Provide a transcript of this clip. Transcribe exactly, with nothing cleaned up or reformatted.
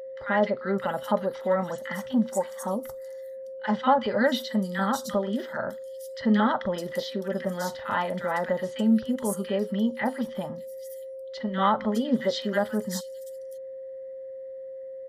private group on a public forum was asking for help, I fought the urge to not believe her, to not believe that she would have been left high and dry by the same people who gave me everything, to not believe that she left with nothing.